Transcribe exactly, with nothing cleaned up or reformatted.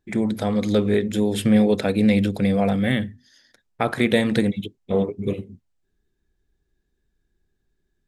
Attitude था, मतलब ये जो उसमें वो था कि नहीं झुकने वाला मैं, आखिरी टाइम तक नहीं झुका वो बिल्कुल।